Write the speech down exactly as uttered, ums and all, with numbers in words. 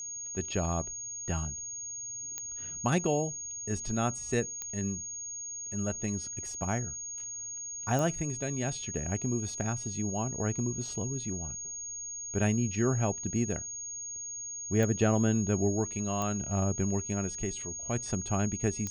the job done. My goal is to not sit and and let things expire. I like things done yesterday. I can move as fast as you want, or I can move as slow as you want. But I need your help to be there. We have a gentleman that we're working on, uh, been working on his case for quite some time because he's